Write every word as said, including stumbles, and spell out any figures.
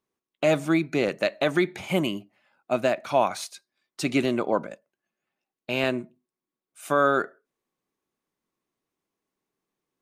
every bit, that every penny of that cost to get into orbit. And for